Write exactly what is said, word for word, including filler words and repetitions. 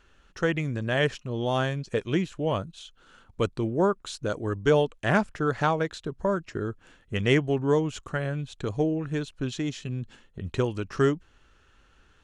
trading the national lines at least once, but the works that were built after Halleck's departure enabled Rosecrans to hold his position until the troops